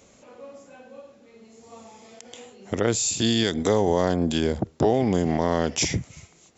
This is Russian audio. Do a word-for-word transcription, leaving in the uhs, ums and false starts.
россия голландия полный матч